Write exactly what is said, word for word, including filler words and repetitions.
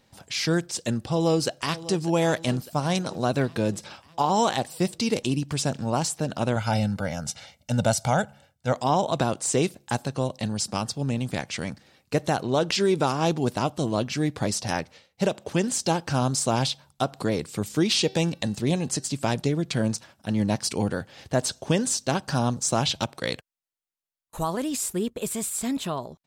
Shirts and polos, activewear, and fine leather goods, all at fifty to eighty percent less than other high-end brands. And the best part? They're all about safe, ethical, and responsible manufacturing. Get that luxury vibe without the luxury price tag. Hit up quince.com slash upgrade for free shipping and three sixty-five day returns on your next order. That's quince.com slash upgrade. Quality sleep is essential.